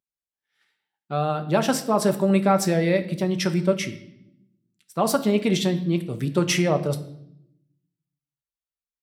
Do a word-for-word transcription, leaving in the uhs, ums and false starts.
Uh, ďalšia situácia v komunikácii je, keď ťa niečo vytočí. Stalo sa ti niekedy, že niekto vytočí, ale teraz